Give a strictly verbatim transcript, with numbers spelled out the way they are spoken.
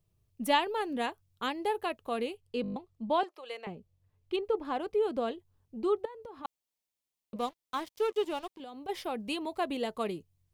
জার্মানরা undercut করে এবং বল তুলে নেয়, কিন্তু ভারতীয় দল দুর্দান্ত হাওয়ায় এবং আশ্চর্যজনক লম্বা শট দিয়ে মোকাবিলা করে।